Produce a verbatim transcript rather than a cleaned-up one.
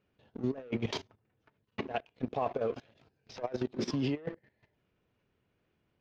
leg that can pop out. So as you can see here,